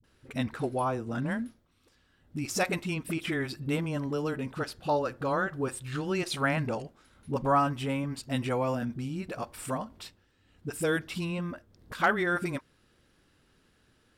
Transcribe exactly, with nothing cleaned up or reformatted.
and Kawhi Leonard. The second team features Damian Lillard and Chris Paul at guard, with Julius Randle, LeBron James, and Joel Embiid up front. The third team, Kyrie Irving and